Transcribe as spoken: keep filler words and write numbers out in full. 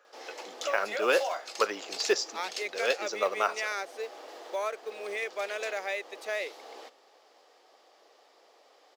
that he can do it. Whether he consistently can do it is another matter.